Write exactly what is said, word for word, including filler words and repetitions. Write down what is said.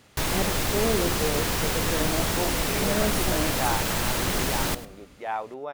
editorial board for the journal of Harrison หยุดยาวด้วย